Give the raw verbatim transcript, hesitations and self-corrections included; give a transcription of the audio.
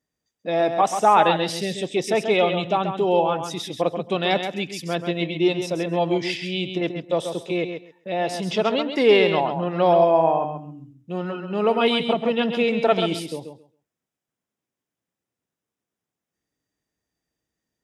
eh, passare, nel senso che sai che ogni tanto, anzi soprattutto Netflix, mette in evidenza le nuove uscite, piuttosto che eh, sinceramente no, non l'ho, non, non l'ho mai proprio neanche intravisto.